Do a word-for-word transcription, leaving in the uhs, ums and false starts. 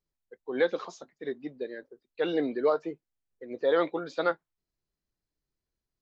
الكليات الخاصه كتير جدا. يعني انت بتتكلم دلوقتي ان تقريبا كل سنه